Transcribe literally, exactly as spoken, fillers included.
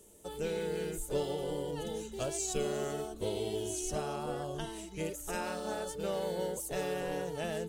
Gold, a circle sound, it has no end.